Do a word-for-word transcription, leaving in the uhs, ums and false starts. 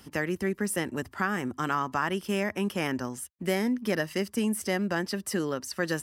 thirty-three percent with Prime on all body care and candles. Then get a fifteen stem bunch of tulips for just